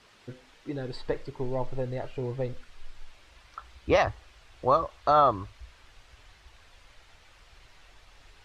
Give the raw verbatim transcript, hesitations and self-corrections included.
you know, the spectacle rather than the actual event. Yeah. Well, um.